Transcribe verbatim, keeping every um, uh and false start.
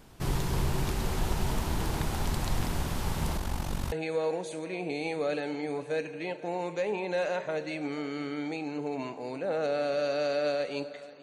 ورسله ولم يفرقوا بين أحد منهم أولئك